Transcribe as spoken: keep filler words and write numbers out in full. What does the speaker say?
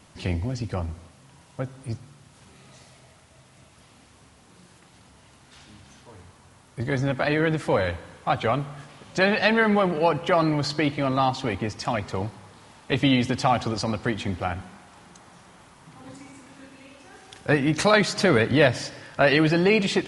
King, where's he gone? Where, he... He goes in the back. You're in the foyer. Hi, John. Does anyone remember what John was speaking on last week? His title, if you use the title that's on the preaching plan. Uh, close to it, yes. Uh, it was a leadership